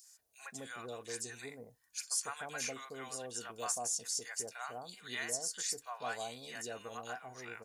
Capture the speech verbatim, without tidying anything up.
Мы твердо убеждены, что самой большой угрозой безопасности всех стран является существование ядерного оружия.